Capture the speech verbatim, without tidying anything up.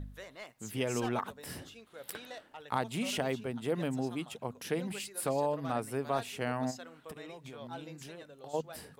wielu lat. A dzisiaj będziemy mówić o czymś, co nazywa się trylogią ninży od